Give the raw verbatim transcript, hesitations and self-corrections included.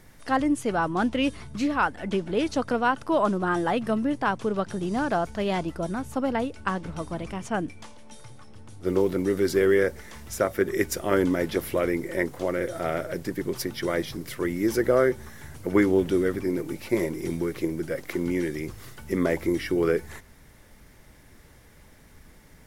कालीन सेवा मन्त्री जिहाद डिबले चक्रवातको अनुमानलाई गम्भीरतापूर्वक लिन र तयारी गर्न सबैलाई आग्रह गरेका छन्। The Northern Rivers area suffered its own major flooding and quite a, uh, a difficult situation three years ago. We will do everything that we can in working with that community in making sure that